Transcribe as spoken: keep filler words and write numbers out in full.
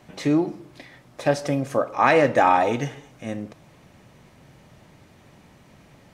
Two, testing for iodide in